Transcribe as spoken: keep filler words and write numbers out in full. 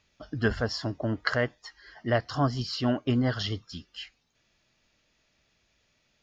de façon concrète la transition énergétique.